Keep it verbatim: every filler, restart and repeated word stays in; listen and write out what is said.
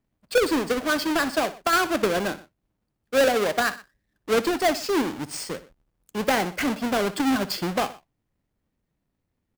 就是你这个花心大少巴不得呢。为了我爸，我就再信你一次，一旦探听到了重要情报，